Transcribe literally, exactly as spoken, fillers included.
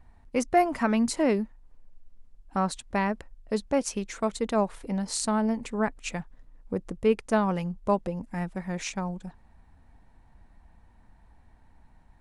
"Is Ben coming too?" asked Bab, as Betty trotted off in a silent rapture with the big darling bobbing over her shoulder.